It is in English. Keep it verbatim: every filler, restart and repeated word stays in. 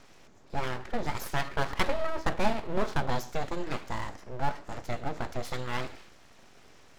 Yeah, that's that course. I think most of the most of the students had uh, go for, to go for tuition, right?